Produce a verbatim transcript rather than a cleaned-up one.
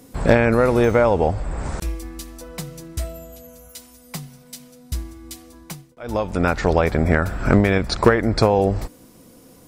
and readily available. I love the natural light in here. I mean, it's great until